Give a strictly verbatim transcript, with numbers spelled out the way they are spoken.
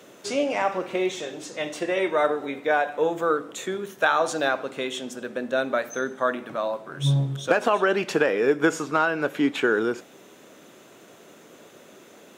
Seeing applications, and today, Robert, we've got over two thousand applications that have been done by third-party developers. So that's already today. This is not in the future. This